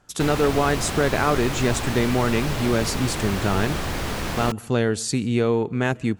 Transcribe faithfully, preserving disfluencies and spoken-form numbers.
Another widespread outage yesterday morning, U S Eastern Time. Cloudflare's C E O Matthew